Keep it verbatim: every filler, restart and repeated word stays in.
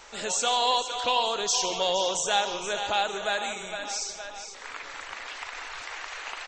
حساب کار شما ذره پروریست.